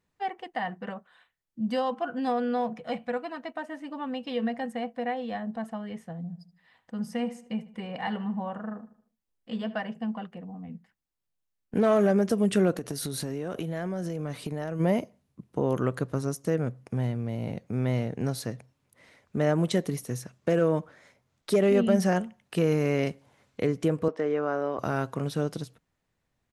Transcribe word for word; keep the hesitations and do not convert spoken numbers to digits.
ver qué tal, pero yo por- no, no, espero que no te pase así como a mí, que yo me cansé de esperar y ya han pasado diez años. Entonces, este, a lo mejor ella aparezca en cualquier momento. No, lamento mucho lo que te sucedió y nada más de imaginarme por lo que pasaste, me, me, me, me- no sé, me da mucha tristeza. Pero quiero yo Sí. pensar que el tiempo te ha llevado a conocer otras personas.